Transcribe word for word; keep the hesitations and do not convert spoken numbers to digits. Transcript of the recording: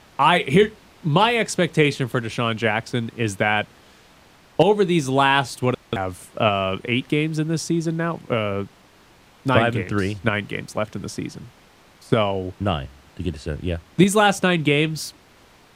I here my expectation for Deshaun Jackson is that over these last what I have uh, eight games in this season now, uh, nine Five games, and three, nine games left in the season. So nine to get to seven. Yeah, these last nine games,